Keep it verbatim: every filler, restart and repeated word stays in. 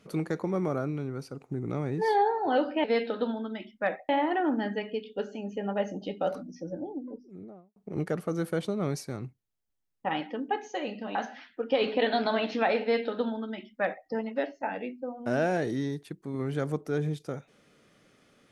Tu não quer comemorar no aniversário comigo, não? É isso? Não, eu quero ver todo mundo meio que perto. Quero, mas é que, tipo assim, você não vai sentir falta dos seus amigos. Não. Eu não quero fazer festa, não, esse ano. Tá, então pode ser, então. Porque aí, querendo ou não, a gente vai ver todo mundo meio que perto do teu aniversário, então. É, e tipo, já vou ter, a gente tá.